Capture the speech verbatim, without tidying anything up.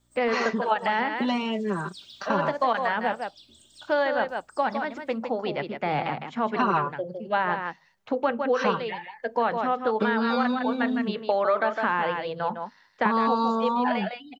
แกแต่ก่อนนะแรงอ่ะเออค่ะแต่ก่อนนะแบบเคยแบบก่อนที่มันจะเป็นโควิดอะพี่แต่แอบชอบไปดูหนังตรงค่ะที่ว่าทุกวันพุธอะไรอย่างเงี้ยค่ะแต่ก่อนชอบดูอืมากเพราะวันพุธมันมีโปรลดราคาอะไรอย่างเงี้ยเนาะจาอ๋อกทุกสิบอะไร